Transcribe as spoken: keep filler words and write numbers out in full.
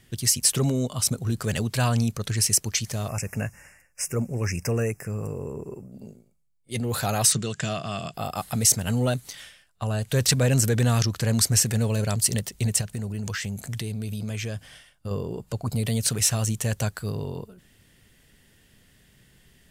tisíc stromů a jsme uhlíkově neutrální, protože si spočítá a řekne, strom uloží tolik, jednoduchá násobilka a, a, a my jsme na nule. Ale to je třeba jeden z webinářů, kterému jsme se věnovali v rámci iniciativy No Greenwashing, kdy my víme, že pokud někde něco vysázíte, tak